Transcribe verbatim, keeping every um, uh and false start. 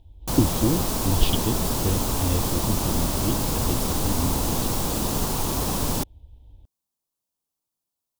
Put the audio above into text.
Au fond, l'architecte sert à être synchronisé avec la réglementation.